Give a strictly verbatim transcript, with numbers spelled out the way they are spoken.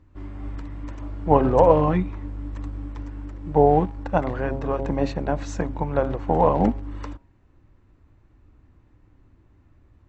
واقول له اي بوت. انا لغاية دلوقتي ماشي نفس الجملة اللي فوق اهو.